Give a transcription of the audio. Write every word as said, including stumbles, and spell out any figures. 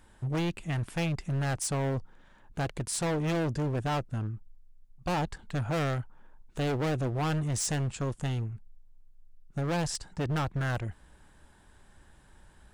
weak and faint in that soul that could so ill do without them. But to her they were the one essential thing. The rest did not matter.